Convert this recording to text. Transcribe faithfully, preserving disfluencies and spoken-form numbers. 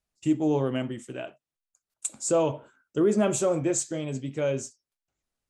people will remember you for that. So the reason I'm showing this screen is because